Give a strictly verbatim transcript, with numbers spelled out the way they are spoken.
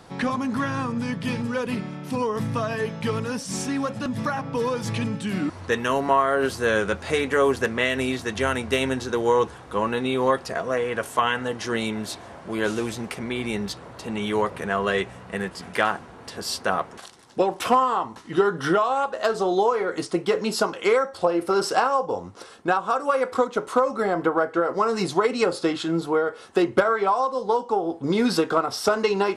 Common ground, they're getting ready for a fight. Gonna see what them frat boys can do. The Nomars, the the Pedros, the Mannys, the Johnny Damons of the world going to New York to L A to find their dreams. We are losing comedians to New York and L A, and it's got to stop. Well, Tom, your job as a lawyer is to get me some airplay for this album. Now, how do I approach a program director at one of these radio stations where they bury all the local music on a Sunday night